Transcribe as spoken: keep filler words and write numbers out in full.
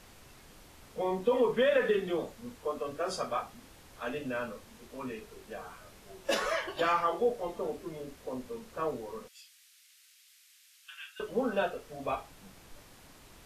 Kontongo bele denyo, kontontan saba, ali nano, ole to jahango. Jahango kontongo tumu kontontan woro. Mun lata tuba.